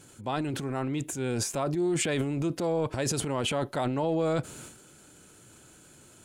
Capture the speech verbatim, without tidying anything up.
bani într-un anumit stadiu și ai vândut-o, hai să spunem așa, ca nouă,